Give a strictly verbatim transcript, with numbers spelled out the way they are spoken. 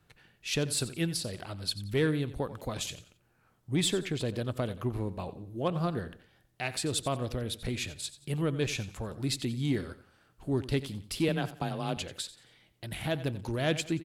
shed some insight on this very important question. Researchers identified a group of about one hundred axial spondyloarthritis patients in remission for at least a year who were taking T N F biologics and had them gradually